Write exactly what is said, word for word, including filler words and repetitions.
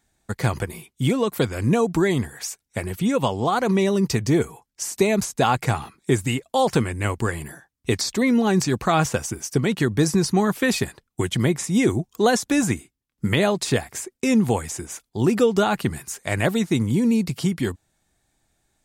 company, you look for the no-brainers. And if you have a lot of mailing to do, Stamps dot com is the ultimate no-brainer. It streamlines your processes to make your business more efficient, which makes you less busy. Mail checks, invoices, legal documents, and everything you need to keep your